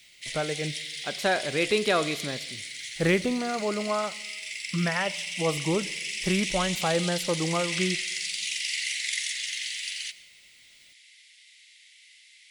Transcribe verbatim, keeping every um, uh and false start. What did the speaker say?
था लेकिन। अच्छा, रेटिंग क्या होगी इस मैच की? रेटिंग में मैं बोलूँगा match was good, three point five मैं इसको दूंगा, क्योंकि